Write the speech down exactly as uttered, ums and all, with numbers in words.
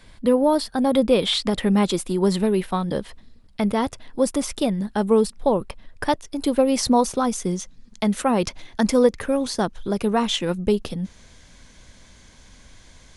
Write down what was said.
There was another dish that Her Majesty was very fond of, and that was the skin of roast pork cut into very small slices and fried until it curls up like a rasher of bacon.